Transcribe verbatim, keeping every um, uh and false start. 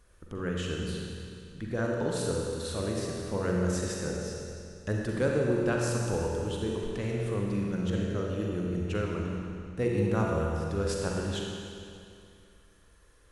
Preparations began also to solicit foreign assistance, and together with that support which they obtained from the Evangelical Union in Germany, they endeavored to establish